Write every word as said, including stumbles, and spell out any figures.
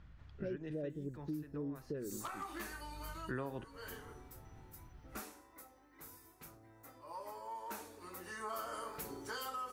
Je n'ai failli qu'en cédant à cette dossier. L'ordre.